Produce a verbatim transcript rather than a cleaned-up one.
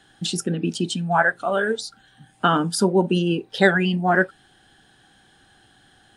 She's going to be teaching watercolors. Um, so we'll be carrying water